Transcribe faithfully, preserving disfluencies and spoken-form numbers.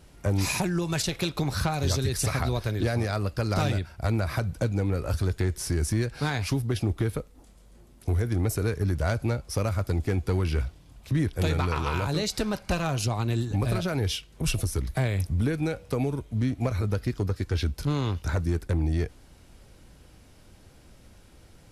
أن حلوا مشاكلكم خارج الاتحاد الوطني. يعني على الأقل طيب. عندنا حد أدنى من الأخلاقيات السياسية. معي. شوف باش نكافئ، وهذه المسألة اللي دعاتنا صراحة كان توجه كبير. طيب علاش تم التراجع عن ال ما تراجعناش، واش نفسر لك؟ أي. بلادنا تمر بمرحلة دقيقة ودقيقة جدا، تحديات أمنية